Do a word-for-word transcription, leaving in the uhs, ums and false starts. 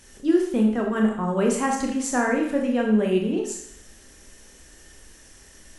You think that one always has to be sorry for the young ladies?